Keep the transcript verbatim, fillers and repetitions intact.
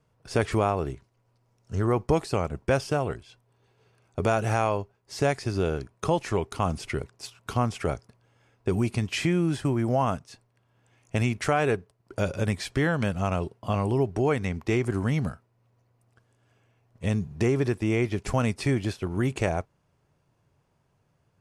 sexuality. He wrote books on it, bestsellers, about how sex is a cultural construct, construct that we can choose who we want. And he tried a, a, an experiment on a on a little boy named David Reimer. And David, at the age of twenty-two, just to recap,